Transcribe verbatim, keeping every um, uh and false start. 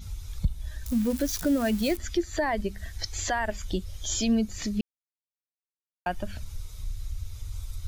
Выпускной детский садик в Царский семицветов.